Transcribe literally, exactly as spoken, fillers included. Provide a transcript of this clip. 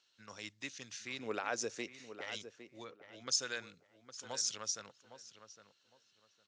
انه هيدفن فين والعزا فين يعني. و- ومثلا في مصر مثلا